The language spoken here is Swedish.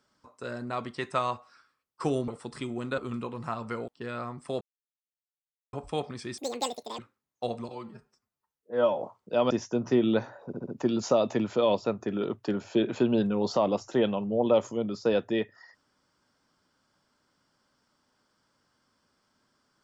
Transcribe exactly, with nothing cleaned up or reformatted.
att eh, Naby Keita kommer förtroende under den här våg. Eh, för, förhoppningsvis blir en väldigt viktig del av laget. Ja, ja men sisten till till till, till ja, sen till upp till Firmino och Salas tre noll mål där får vi ändå säga att det